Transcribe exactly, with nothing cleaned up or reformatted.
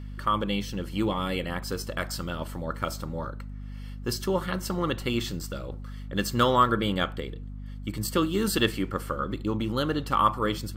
combination of U I and access to X M L for more custom work. This tool had some limitations though, and it's no longer being updated. You can still use it if you prefer, but you'll be limited to operations